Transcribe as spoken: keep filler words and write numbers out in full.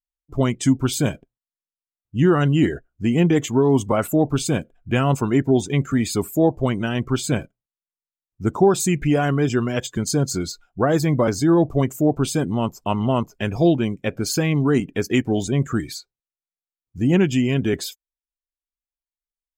zero point two percent. Year on year, the index rose by four percent, down from April's increase of four point nine percent. The core C P I measure matched consensus, rising by zero point four percent month on month and holding at the same rate as April's increase. The energy index